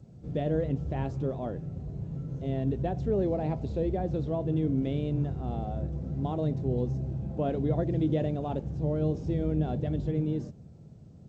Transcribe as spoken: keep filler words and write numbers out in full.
better and faster art. And that's really what I have to show you guys. Those are all the new main uh, modeling tools, but we are going to be getting a lot of tutorials soon uh, demonstrating these.